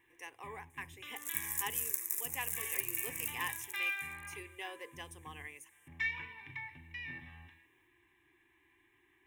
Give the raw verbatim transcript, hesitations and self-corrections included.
data, or actually, how do you, what data points are you looking at to make, to know that delta monitoring is